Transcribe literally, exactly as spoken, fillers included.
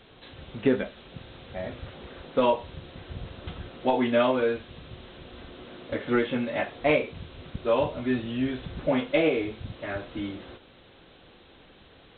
given. Okay? So what we know is acceleration at A. So I'm going to use point A as the